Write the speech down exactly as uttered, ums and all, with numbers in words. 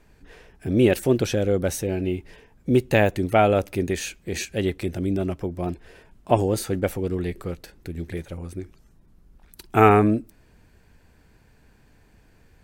Miért fontos erről beszélni, mit tehetünk vállalatként és, és egyébként a mindennapokban ahhoz, hogy befogadó légkört tudjunk létrehozni. Um,